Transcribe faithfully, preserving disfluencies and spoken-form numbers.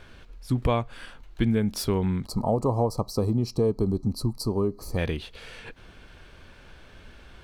Super. Bin dann zum, zum Autohaus, hab's da hingestellt, bin mit dem Zug zurück, fertig.